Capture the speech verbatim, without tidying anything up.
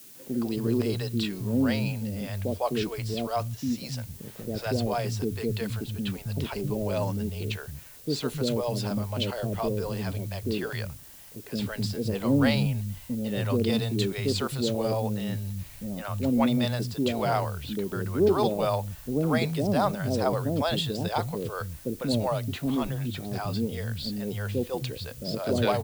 related to rain and fluctuates throughout the season. So that's why it's a big difference between the type of well and the nature. Surface wells have a much higher probability of having bacteria. Because, for instance, it'll rain and it'll get into a surface well in, you know, twenty minutes to two hours compared to a drilled well. The rain gets down there, that's how it replenishes the aquifer, but it's more like two hundred to two thousand years, and the earth filters it. So that's why